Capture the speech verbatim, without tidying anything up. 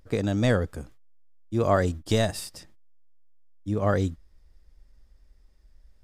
in America. You are a guest. You are a